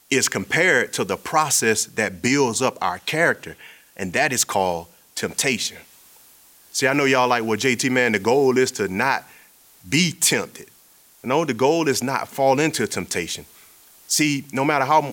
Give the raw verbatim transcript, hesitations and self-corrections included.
is compared to the process that builds up our character, and that is called temptation. See, I know y'all like, well, J T, man, the goal is to not be tempted. No, the goal is not fall into temptation. See, no matter how